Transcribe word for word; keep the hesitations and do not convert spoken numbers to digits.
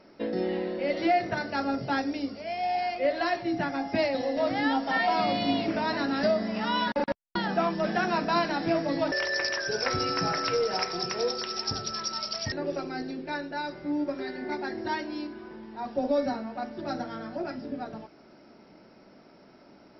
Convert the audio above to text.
Elie saka ma famille. Et là si ça rappelle au rôle de papa au petit bana na yo. Donc autant à bana pe au bobo. Je vais passer à Bobo. Donc ba manyukanda ku ba manyuka batani a kogoza no ba tsuba za kana mo ba tsuba za